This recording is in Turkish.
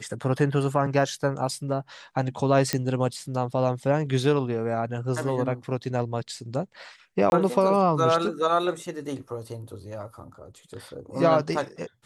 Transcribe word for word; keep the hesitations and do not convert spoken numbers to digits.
İşte protein tozu falan gerçekten aslında hani kolay sindirim açısından falan filan güzel oluyor ve yani hızlı Tabii olarak canım. protein alma açısından. Ya onu Protein falan tozu zararlı almıştım. zararlı bir şey de değil protein tozu ya kanka, açıkçası. Onu Ya ben de, tak